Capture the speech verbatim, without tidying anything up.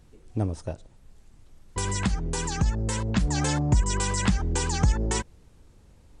नमस्कार.